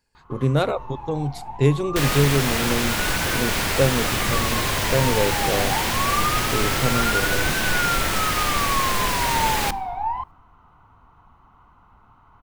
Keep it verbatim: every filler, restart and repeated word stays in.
우리나라 보통 대중들이 즐겨 먹는 그런 식당의 비타민 식당이랄까 그 하는 거는